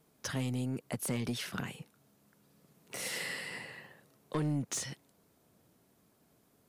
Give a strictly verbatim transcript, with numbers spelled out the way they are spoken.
Training Erzähl dich frei. Und